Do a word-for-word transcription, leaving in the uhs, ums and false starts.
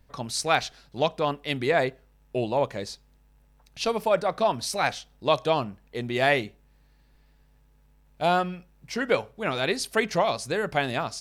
com slash locked on N B A, all lowercase. Shopify.com slash locked on N B A. Um, Truebill, we know what that is. Free trials. They're a pain in the ass.